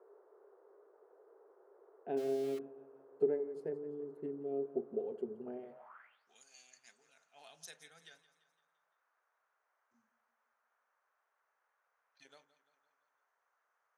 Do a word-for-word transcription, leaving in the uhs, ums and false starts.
À, tôi đang xem phim ờ, Cuộc mộ trùng ma. Của ờ, Hàn Quốc à? Ông, ông xem phim đó chưa? Phim đó